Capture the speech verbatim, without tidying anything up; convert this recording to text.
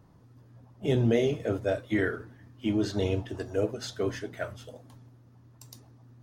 In May of that year he was named to the Nova Scotia Council.